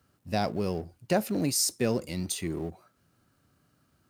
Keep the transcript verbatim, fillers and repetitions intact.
that will definitely spill into